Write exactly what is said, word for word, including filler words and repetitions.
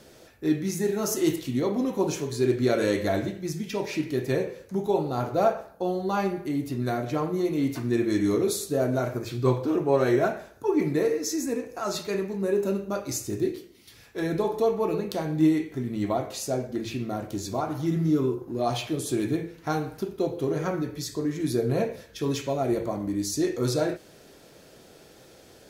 bizleri nasıl etkiliyor? Bunu konuşmak üzere bir araya geldik. Biz birçok şirkete bu konularda online eğitimler, canlı yayın eğitimleri veriyoruz. Değerli arkadaşım Doktor Bora'yla. Bugün de sizlere birazcık hani bunları tanıtmak istedik. Doktor Bora'nın kendi kliniği var, kişisel gelişim merkezi var. yirmi yılı aşkın süredir hem tıp doktoru hem de psikoloji üzerine çalışmalar yapan birisi. Özel